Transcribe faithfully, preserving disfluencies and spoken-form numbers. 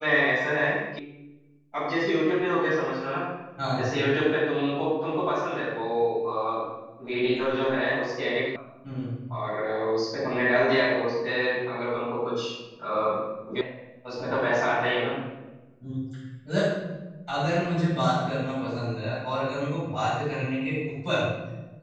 में ऐसा है कि अब जैसे यूट्यूब पे हो गया समझ लो ना। हाँ। जैसे यूट्यूब पे तुमको तुमको पसंद है वो वीडियो जो है उसकी एडिट हम्म। और उस पे तुमने डाल दिया तो उस पे अगर तुमको कुछ अ, उसमें तो पैसा आता ही है ना। हम्म। मतलब अगर मुझे बात करना पसंद है और अगर मेरे को बात करने के ऊपर